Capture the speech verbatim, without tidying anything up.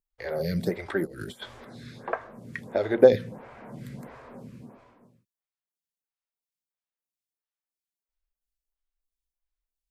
and I am taking pre-orders. Have a good day.